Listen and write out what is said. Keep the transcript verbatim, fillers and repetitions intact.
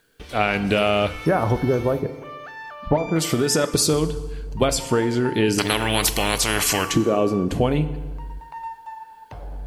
And uh, yeah, I hope you guys like it. Sponsors for this episode: Wes Fraser is the number one sponsor for two thousand twenty.